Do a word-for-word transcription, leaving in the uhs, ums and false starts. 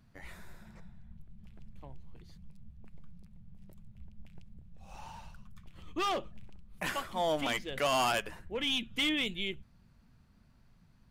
看我回去。Oh! Oh my god! What are you doing, you?